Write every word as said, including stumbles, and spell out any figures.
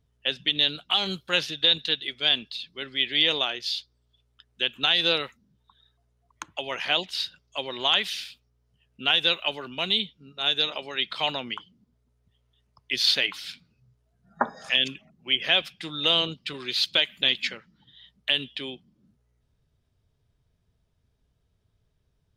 has been an unprecedented event where we realize that neither our health, our life, neither our money, neither our economy is safe. And we have to learn to respect nature and to